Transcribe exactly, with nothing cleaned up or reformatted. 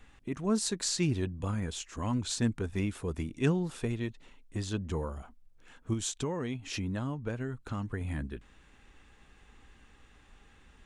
It was succeeded by a strong sympathy for the ill-fated Isidora, whose story she now better comprehended.